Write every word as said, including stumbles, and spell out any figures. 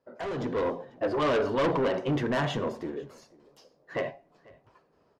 eligible, as well as local and international students.